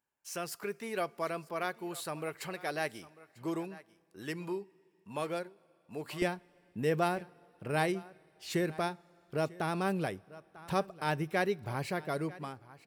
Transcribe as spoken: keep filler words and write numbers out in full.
संस्कृति र परम्पराको संरक्षणका लागि गुरुङ, लिम्बू, मगर, मुखिया, नेवार, राई, शेर्पा र तामाङलाई थप आधिकारिक भाषाका रूपमा